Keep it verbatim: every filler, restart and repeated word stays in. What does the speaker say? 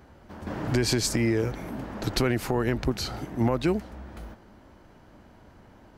This is the, uh, the twenty-four input module.